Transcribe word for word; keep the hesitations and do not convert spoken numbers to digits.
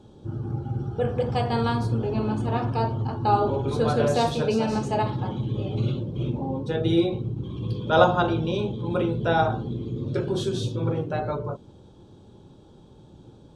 berdekatan langsung dengan masyarakat atau oh, sosialisasi dengan masyarakat. Ya. Oh, jadi dalam hal ini pemerintah terkhusus pemerintah kabupaten